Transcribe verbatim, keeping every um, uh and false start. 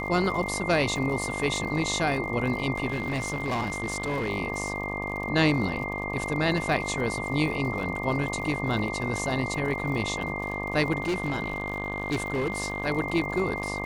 One observation will sufficiently show what an impudent mess of lies this story is. Namely, if the manufacturers of New England wanted to give money to the Sanitary Commission, they would give money. If goods, they would give goods.